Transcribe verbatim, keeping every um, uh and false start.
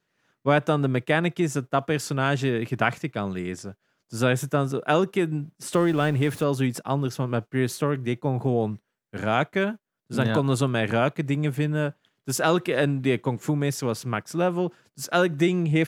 Waaruit dan de mechanic is dat dat personage gedachten kan lezen. Dus daar zit dan zo... Elke storyline heeft wel zoiets anders. Want met Prehistoric, die kon gewoon ruiken. Dus dan ja. konden ze met ruiken dingen vinden. Dus elke... En die Kung Fu meester was max level. Dus elk ding heeft